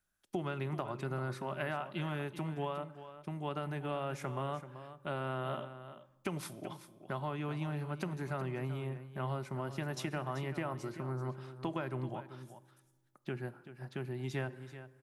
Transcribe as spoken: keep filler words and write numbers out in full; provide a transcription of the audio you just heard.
部门领导就在那说，哎呀，因为中国中国的那个什么呃政府，然后又因为什么政治上的原因，然后什么现在汽车行业这样子，什么什么都怪中国，就是就是一些